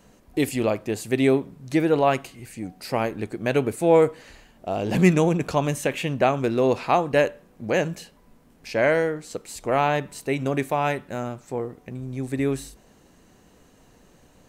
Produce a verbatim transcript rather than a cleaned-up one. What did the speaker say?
If you like this video, give it a like. If you tried liquid metal before, uh, let me know in the comment section down below how that went. Share, subscribe, stay notified uh, for any new videos.